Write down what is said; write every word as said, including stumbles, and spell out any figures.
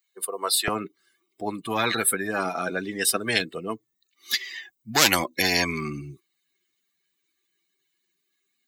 información puntual referida a la línea Sarmiento, ¿no? Bueno, eh,